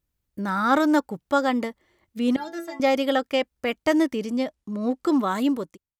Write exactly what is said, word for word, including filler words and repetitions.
നാറുന്ന കുപ്പ കണ്ട് വിനോദസഞ്ചാരികളൊക്കെ പെട്ടെന്ന് തിരിഞ്ഞ് മൂക്കും വായും പൊത്തി.